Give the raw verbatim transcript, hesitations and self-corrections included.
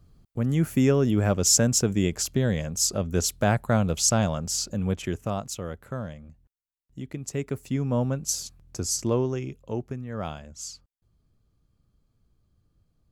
When you feel you have a sense of the experience of this background of silence in which your thoughts are occurring, you can take a few moments to slowly open your eyes.